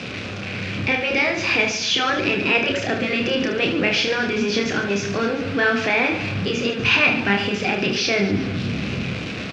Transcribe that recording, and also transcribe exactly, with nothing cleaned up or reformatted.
Evidence has shown an addict's ability to make rational decisions on his own welfare is impaired by his addiction.